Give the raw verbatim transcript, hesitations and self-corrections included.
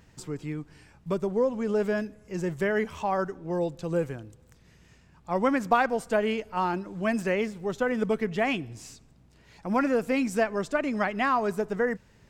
with you, but the world we live in is a very hard world to live in. Our women's Bible study on Wednesdays, we're studying the book of James. And one of the things that we're studying right now is that the very